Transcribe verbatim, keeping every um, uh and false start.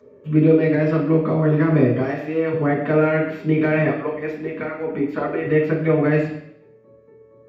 Video में guys आप लोग का वेलकम है गाइस। ये व्हाइट कलर स्नीकर है, आप लोग इस स्नीकर को पिक्चर में देख सकते हो गाइस।